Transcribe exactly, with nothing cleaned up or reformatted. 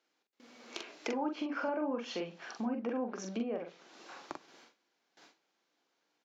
Ты очень хороший, мой друг Сбер.